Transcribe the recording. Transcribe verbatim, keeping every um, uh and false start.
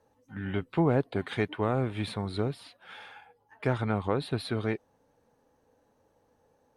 Le poète crétois vu sans os, Carneros serait